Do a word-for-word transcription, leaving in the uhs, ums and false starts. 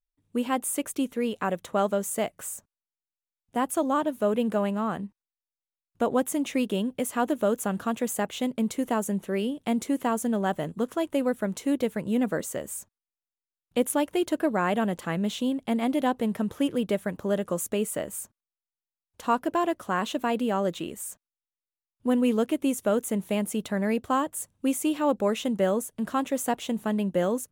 We had sixty-three out of twelve oh six. That's a lot of voting going on. But what's intriguing is how the votes on contraception in two thousand three and two thousand eleven looked like they were from two different universes. It's like they took a ride on a time machine and ended up in completely different political spaces. Talk about a clash of ideologies. When we look at these votes in fancy ternary plots, we see how abortion bills and contraception funding bills